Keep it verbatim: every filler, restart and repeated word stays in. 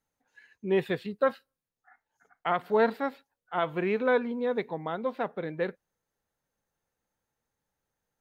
necesitas a fuerzas abrir la línea de comandos, aprender